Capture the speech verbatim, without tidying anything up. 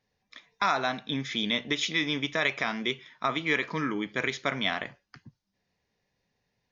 Alan, infine, decide di invitare Candy a vivere con lui per risparmiare.